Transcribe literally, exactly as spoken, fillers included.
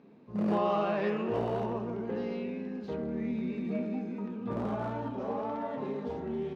My Lord is real. My Lord is real.